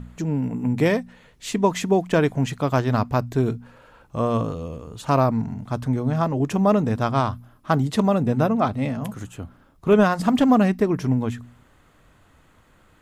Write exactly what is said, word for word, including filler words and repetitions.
주는 게 십억, 십오억짜리 공시가 가진 아파트 어 사람 같은 경우에 한 오천만 원 내다가 한 이천만 원 낸다는 거 아니에요? 그렇죠. 그러면 한 삼천만 원 혜택을 주는 것이고